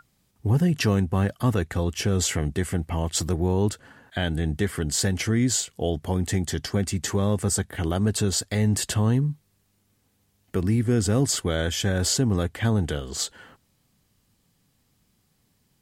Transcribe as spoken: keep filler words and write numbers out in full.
Were they joined by other cultures from different parts of the world and in different centuries, all pointing to twenty twelve as a calamitous end time? Believers elsewhere share similar calendars.